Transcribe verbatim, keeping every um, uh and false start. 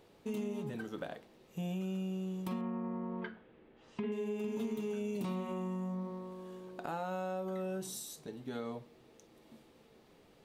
and then move it back. I was, then you go